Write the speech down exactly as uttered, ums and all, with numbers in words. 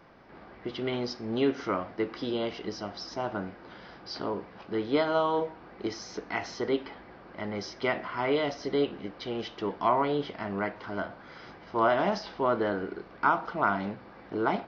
which means neutral. The pH is of seven. So the yellow is acidic, and it's get higher acidic, it changed to orange and red color. Whereas for the alkaline, light